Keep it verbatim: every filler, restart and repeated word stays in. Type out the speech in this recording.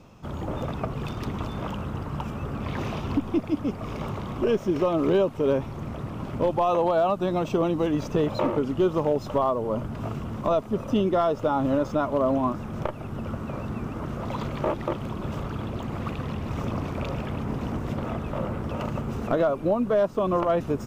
This is unreal today. Oh, by the way, I don't think I'm going to show anybody these tapes because it gives the whole spot away. I'll have fifteen guys down here. That's not what I want. I got one bass on the right that's